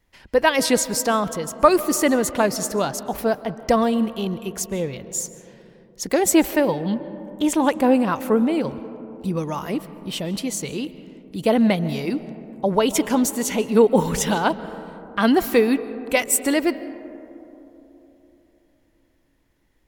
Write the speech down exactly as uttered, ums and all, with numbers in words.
But that is just for starters. Both the cinemas closest to us offer a dine-in experience. So going to see a film is like going out for a meal. You arrive, you're shown to your seat, you get a menu, a waiter comes to take your order, and the food gets delivered